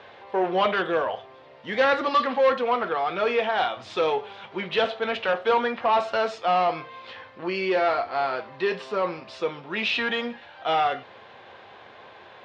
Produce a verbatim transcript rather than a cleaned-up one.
for Wonder Girl. You guys have been looking forward to Wonder Girl. I know you have. So we've just finished our filming process. Um, we uh, uh, did some some reshooting. Uh,